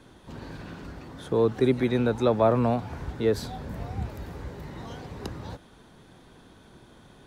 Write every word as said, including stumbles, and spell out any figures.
So திருப்பிட்டு இந்த இடத்துல வரணும். எஸ்,